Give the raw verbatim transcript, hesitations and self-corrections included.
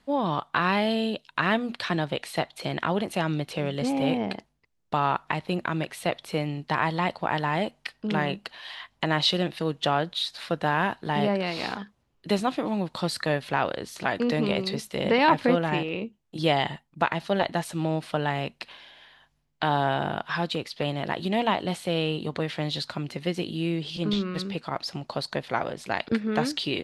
Well, I I'm kind of accepting. I wouldn't say I'm materialistic, Yeah. but I think I'm accepting that I like what I like, Mm. like, and I shouldn't feel judged for that. Yeah, Like, yeah, yeah. there's nothing wrong with Costco flowers. Like, don't get it Mm-hmm. twisted. They are I feel like, pretty. yeah, but I feel like that's more for like, uh, how do you explain it? Like, you know, like let's say your boyfriend's just come to visit you, he can just Mm. pick up some Costco flowers. Like, that's Mm-hmm. cute.